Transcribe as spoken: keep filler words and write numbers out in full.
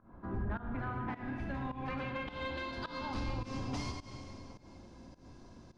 Knock, knock, and so